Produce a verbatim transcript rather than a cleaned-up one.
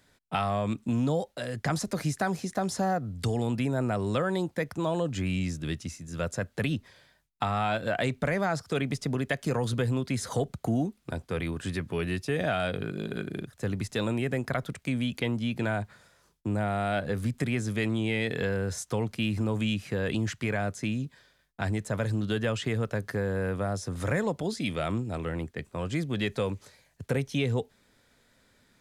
Um, no, kam sa to chystám? Chystám sa do Londýna na Learning Technologies dvetisícdvadsaťtri. A aj pre vás, ktorí by ste boli takí rozbehnutí z Chopku, na ktorý určite pôjdete a chceli by ste len jeden kratučký víkendík na, na vytriezvenie z toľkých nových inšpirácií a hneď sa vrhnúť do ďalšieho, tak vás vrelo pozývam na Learning Technologies. Bude to tretieho